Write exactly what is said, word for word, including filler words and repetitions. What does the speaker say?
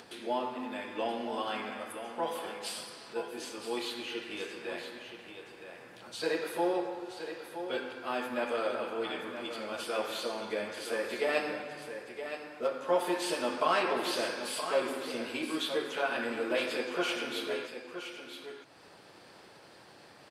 one in a long line of prophets, that is the voice we should hear today. I've said it before, but I've never avoided repeating myself, so I'm going to say it again. That prophets in a Bible sense, both in Hebrew scripture and in the later Christian scripture,